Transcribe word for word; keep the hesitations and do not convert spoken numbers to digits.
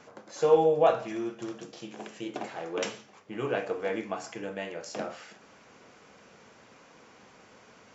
so what do you do to keep fit, Kai-Wen? You look like a very muscular man yourself.